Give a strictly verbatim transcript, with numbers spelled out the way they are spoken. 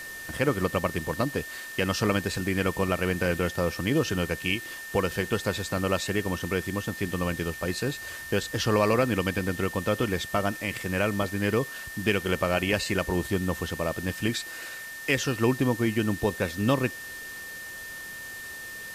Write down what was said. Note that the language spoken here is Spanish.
extranjero, que es la otra parte importante. Ya no solamente es el dinero con la reventa dentro de Estados Unidos, sino que aquí, por defecto, estás estando la serie, como siempre decimos, en ciento noventa y dos países. Entonces, eso lo valoran y lo meten dentro del contrato y les pagan en general más dinero de lo que le pagaría si la producción no fuese para Netflix. Eso es lo último que oí yo en un podcast. No recuerdo